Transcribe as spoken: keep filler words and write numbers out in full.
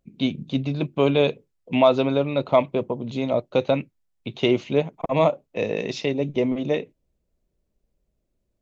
gi- gidilip böyle malzemelerinle kamp yapabileceğin hakikaten keyifli ama e, şeyle gemiyle